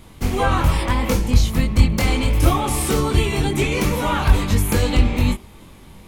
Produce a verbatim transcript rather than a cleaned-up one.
Avec des cheveux d'ébène et ton sourire d'ivoire, je serai